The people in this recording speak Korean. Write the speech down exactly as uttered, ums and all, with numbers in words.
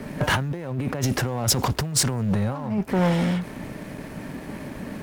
담배 연기까지 들어와서 고통스러운데요. 아이고.